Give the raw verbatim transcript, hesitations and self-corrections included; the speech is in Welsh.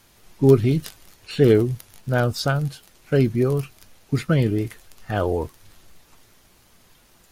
Gwrhyd, lliw, nawddsant, rheibiwr, pwsmeurig, hewl.